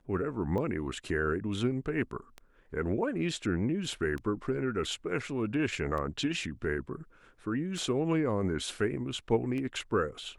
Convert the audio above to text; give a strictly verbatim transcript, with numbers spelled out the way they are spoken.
Whatever money was carried was in paper, and one Eastern newspaper printed a special edition on tissue paper for use only on this famous Pony Express.